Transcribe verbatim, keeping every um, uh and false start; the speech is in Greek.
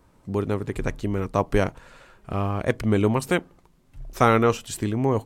μπορείτε να βρείτε και τα κείμενα τα οποία α, επιμελούμαστε. Θα ανανεώσω τη στήλη μου, έχω